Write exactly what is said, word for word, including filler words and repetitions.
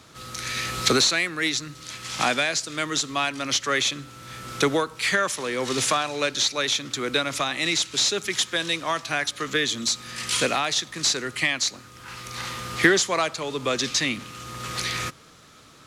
For the same reason, I've asked the members of my administration to work carefully over the final legislation to identify any specific spending or tax provisions that I should consider canceling. Here's what I told the budget team.